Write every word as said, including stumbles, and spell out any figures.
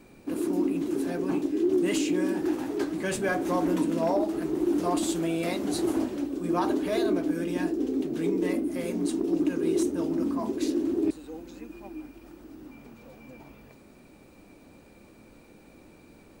The fourteenth of February this year, because we had problems with all and lost so many ends, we've had to pay them about here to bring the ends over to race the older cocks. This is old as you come.